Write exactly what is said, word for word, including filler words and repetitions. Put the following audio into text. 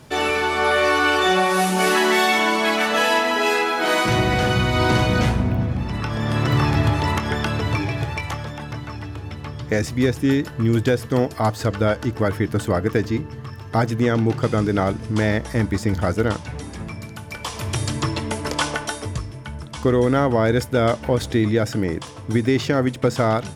S B S ਦੀ news desk ਤੋਂ ਆਪ ਸਭ ਦਾ ਇੱਕ ਵਾਰ ਫਿਰ ਤੋਂ ਸਵਾਗਤ ਹੈ ਜੀ। ਅੱਜ ਦੀਆਂ ਮੁੱਖ ਖਬਰਾਂ ਦੇ ਨਾਲ ਮੈਂ ਐਮ ਪੀ ਸਿੰਘ ਹਾਜ਼ਰ ਹਾਂ। ਕੋਰੋਨਾ ਵਾਇਰਸ ਦਾ ਆਸਟ੍ਰੇਲੀਆ ਸਮੇਤ ਵਿਦੇਸ਼ਾਂ ਵਿੱਚ ਪਸਾਰ